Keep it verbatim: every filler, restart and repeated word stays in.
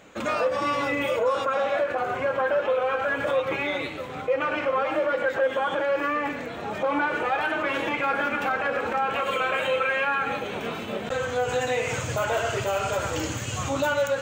ਇਹਨਾਂ ਦੀ ਦਵਾਈ ਦੇ ਵਿੱਚ ਅੱਗੇ ਵੱਧ ਰਹੇ ਨੇ। ਸੋ ਮੈਂ ਸਾਰਿਆਂ ਨੂੰ ਬੇਨਤੀ ਕਰਦਾ ਕਿ ਸਾਡੇ ਸਰਕਾਰ ਦੇ ਬੁਲਾਰੇ ਬੋਲ ਰਹੇ ਆ, ਸਾਡੇ ਸਤਿਕਾਰ ਕਰਦੇ ਸਕੂਲਾਂ ਦੇ